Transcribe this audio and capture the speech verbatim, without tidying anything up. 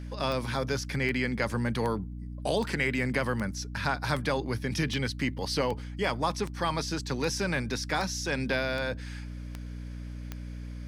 of how this Canadian government, or all Canadian governments, ha- have dealt with Indigenous people. So, yeah, lots of promises to listen and discuss and... Uh,